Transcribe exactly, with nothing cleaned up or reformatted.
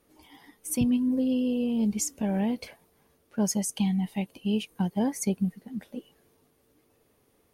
Seemingly disparate processes can affect each other significantly.